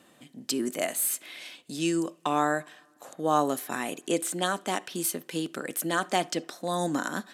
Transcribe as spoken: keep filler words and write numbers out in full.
do this. You are qualified. It's not that piece of paper. It's not that diploma